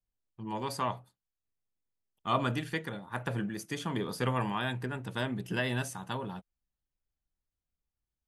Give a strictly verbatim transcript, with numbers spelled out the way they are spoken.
الموضوع صعب. اه، ما دي الفكره، حتى في البلاي ستيشن بيبقى سيرفر معين كده، انت فاهم، بتلاقي ناس هتولع.